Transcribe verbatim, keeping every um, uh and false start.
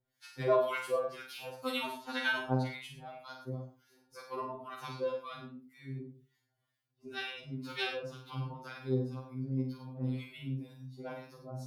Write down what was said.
내가 뭘 좋아하는지 계속 끊임없이 찾아가는 건 되게 중요한 것 같아요. 그래서 그런 부분을 가지고 한번 그 인사님 인터뷰하면서 좀 못하게 돼서 굉장히 좀 의미 있는 시간이었던 것 같습니다.